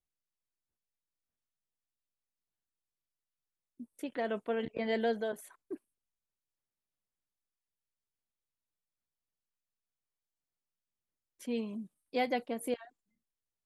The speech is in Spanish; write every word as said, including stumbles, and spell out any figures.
Sí, claro, por el bien de los dos. Sí. ¿Y allá qué hacía?